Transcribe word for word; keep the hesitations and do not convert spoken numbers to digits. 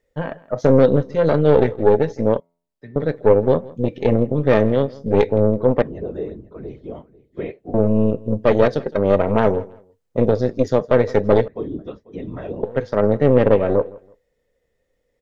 Ah, o sea, no, no estoy hablando de juguetes, sino tengo un recuerdo de que en un cumpleaños de un compañero del colegio fue un, un payaso que también era mago. Entonces hizo aparecer varios pollitos y el mago personalmente me regaló.